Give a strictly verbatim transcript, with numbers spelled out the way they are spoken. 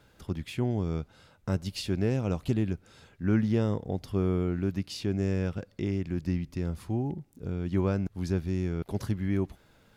introduction, euh, un dictionnaire. Alors, quel est le, le lien entre le dictionnaire et le D U T Info ? euh, Johan, vous avez euh, contribué au